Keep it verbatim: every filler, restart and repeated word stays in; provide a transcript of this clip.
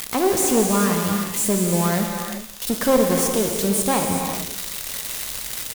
I don't see why, said Moore. He could have escaped instead.